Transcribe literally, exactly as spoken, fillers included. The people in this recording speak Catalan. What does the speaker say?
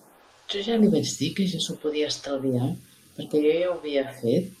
Jo ja li vaig dir que jo s'ho podia estalviar, perquè jo ja ho havia fet.